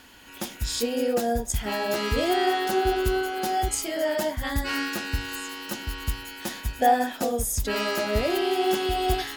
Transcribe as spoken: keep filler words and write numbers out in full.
She will tell you to her hands the whole story.